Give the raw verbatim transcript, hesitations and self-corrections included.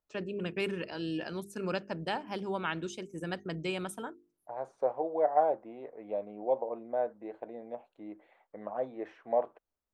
دي من غير ال- نص المرتب ده؟ هل هو ما عندوش التزامات مادية مثلا؟ هسا هو عادي، يعني وضعه المادي خلينا نحكي معيش مرته